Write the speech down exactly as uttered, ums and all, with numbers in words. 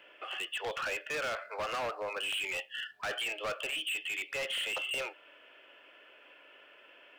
от Хайтера в аналоговом режиме один, два, три, четыре, пять, шесть, семь.